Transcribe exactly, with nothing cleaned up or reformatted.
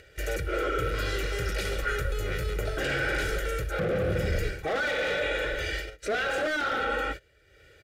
Alright, so last round.